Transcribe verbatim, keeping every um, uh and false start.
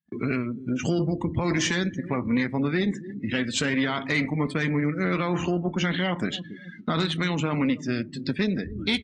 uh, schoolboekenproducent, ik geloof meneer Van der Wind, die geeft het C D A één komma twee miljoen euro, schoolboeken zijn gratis. Nou, dat is bij ons helemaal niet uh, te, te vinden. Ik